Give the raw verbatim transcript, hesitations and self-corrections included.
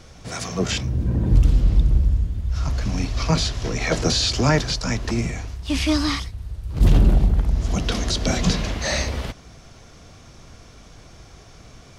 Evolution. How can we possibly have the slightest idea? You feel that? What to expect?